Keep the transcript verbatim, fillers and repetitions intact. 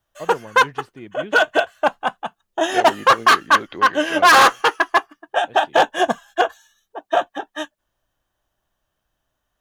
other one. You're just the abuser. Yeah, when you're doing your, you're doing your job. I see.